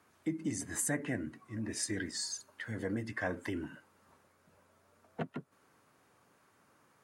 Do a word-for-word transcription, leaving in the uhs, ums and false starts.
It is the second in the series to have a medical theme.